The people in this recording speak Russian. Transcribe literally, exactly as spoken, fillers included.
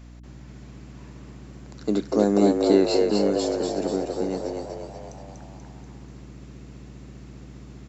Рекламе Икеа, все думают, что с другой планеты.